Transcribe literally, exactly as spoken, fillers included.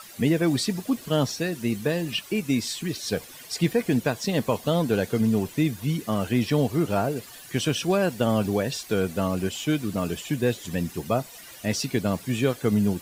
mais il y avait aussi beaucoup de Français, des Belges et des Suisses, ce qui fait qu'une partie importante de la communauté vit en région rurale, que ce soit dans l'ouest, dans le sud ou dans le sud-est du Manitoba, ainsi que dans plusieurs communautés